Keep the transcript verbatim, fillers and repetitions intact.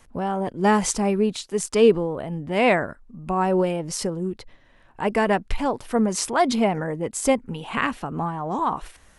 Well, at last I reached the stable, and there, by way of salute, I got a pelt from a sledgehammer that sent me half a mile off.